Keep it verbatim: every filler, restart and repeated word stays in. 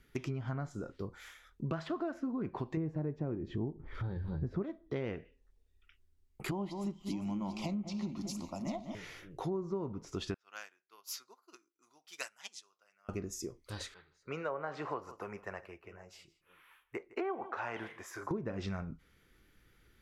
的に話すだと場所がすごい固定されちゃうでしょ、はいはい、それって教室っていうものを建築物とかね構造物として捉えるとすごく動きがない状態なわけですよ。確かにみんな同じ方ずっと見てなきゃいけないし、で絵を変えるってすごい大事なん